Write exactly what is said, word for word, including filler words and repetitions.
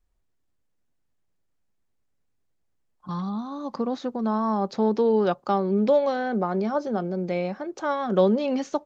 아, 그러시구나. 저도 약간 운동은 많이 하진 않는데 한창 러닝 했었